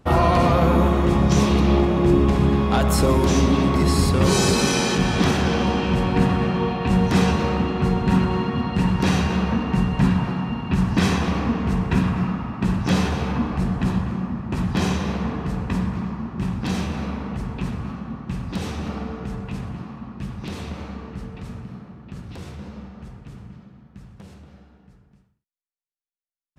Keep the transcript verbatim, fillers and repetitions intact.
I told you so.